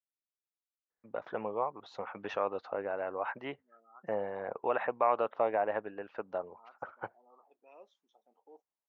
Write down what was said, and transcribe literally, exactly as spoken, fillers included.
باحب أفلام الرعب بس ما باحبش أقعد أتفرّج عليها لوحدي، أنا عكسك آآ ولا أحب أقعد أتفرّج عليها بالليل في الضلمة. أنا عكسك، أنا أنا ما باحبهاش مش عشان خوف.